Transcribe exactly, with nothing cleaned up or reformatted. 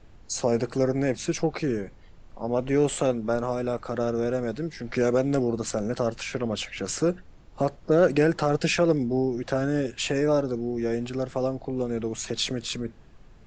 Saydıklarının hepsi çok iyi. Ama diyorsan ben hala karar veremedim. Çünkü ya ben de burada seninle tartışırım açıkçası. Hatta gel tartışalım. Bu bir tane şey vardı. Bu yayıncılar falan kullanıyordu. Bu seçme